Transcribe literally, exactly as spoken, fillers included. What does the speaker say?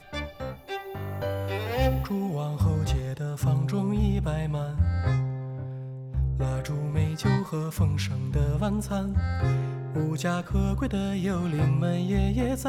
朱王后街的房中已摆满蜡烛、美酒和丰盛的晚餐，无家可归的幽灵们夜夜在